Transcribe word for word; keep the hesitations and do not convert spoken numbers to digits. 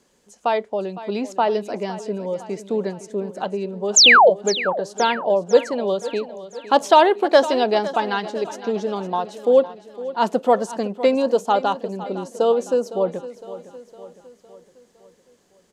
Fight following police violence against university students. Students at the University of Witwatersrand, or WITS University, had started protesting against financial exclusion on March fourth. As the protests continued, the South African Police Services were deployed.